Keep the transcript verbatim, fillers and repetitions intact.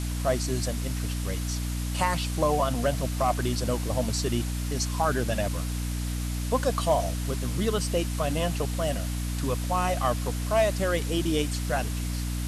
prices, and interest rates, cash flow on rental properties in Oklahoma City is harder than ever. Book a call with the Real Estate Financial Planner to apply our proprietary eighty-eight strategies.